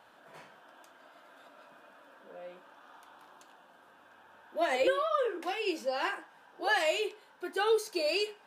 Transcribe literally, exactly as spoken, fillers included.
Wait. Wait. No! Wait, is that? Wait, Podolski.